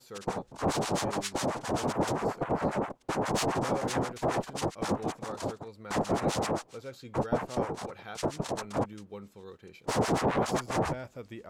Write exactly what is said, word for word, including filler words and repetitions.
circle in now in our description of both of our circles mathematically, let's actually graph out what happens when we do one full rotation. This is the path that the